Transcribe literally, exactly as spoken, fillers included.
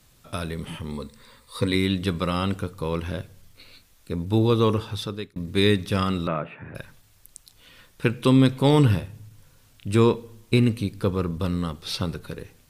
आल मुहम्मद। खलील जबरान का कौल है कि बुग़्ज़ और हसद एक बेजान लाश है, फिर तुम में कौन है जो इनकी कब्र बनना पसंद करे।